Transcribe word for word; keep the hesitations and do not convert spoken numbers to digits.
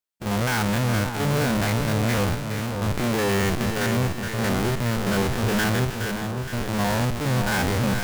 nó làm nên là cái người đánh rất nhiều khi về cái lần Việt Nam ấy nó ả